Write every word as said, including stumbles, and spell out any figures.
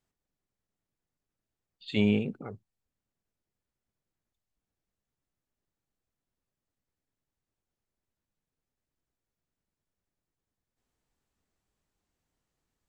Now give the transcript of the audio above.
Sim, cara.